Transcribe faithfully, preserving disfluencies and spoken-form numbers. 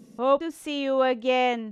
Hope to see you again.